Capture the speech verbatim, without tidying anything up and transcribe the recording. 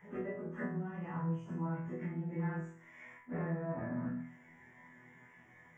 Böyle bıkkınlığa gelmiştim artık, hani biraz e,